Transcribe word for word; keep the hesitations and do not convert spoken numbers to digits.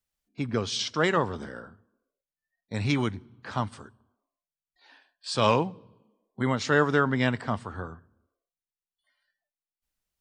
He'd go straight over there and he would comfort. So we went straight over there and began to comfort her.